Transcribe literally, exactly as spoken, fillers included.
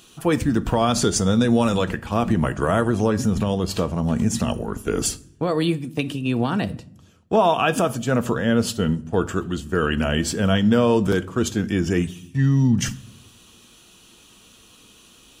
halfway through the process, and then they wanted like a copy of my driver's license and all this stuff, and I'm like, it's not worth this. What were you thinking you wanted? Well, I thought the Jennifer Aniston portrait was very nice, and I know that Kristen is a huge